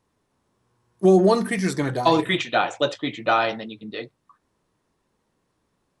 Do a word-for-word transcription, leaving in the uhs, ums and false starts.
Well, one creature's going to die. Oh, the creature dies. Let the creature die, and then you can dig.